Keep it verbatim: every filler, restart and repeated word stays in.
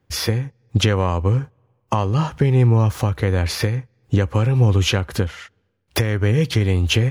ise cevabı Allah beni muvaffak ederse yaparım olacaktır. Tevbeye gelince